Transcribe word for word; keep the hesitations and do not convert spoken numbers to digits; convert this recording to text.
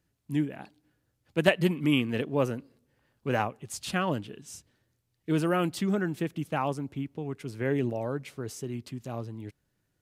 knew that. But that didn't mean that it wasn't without its challenges. It was around two hundred fifty thousand people, which was very large for a city two thousand years.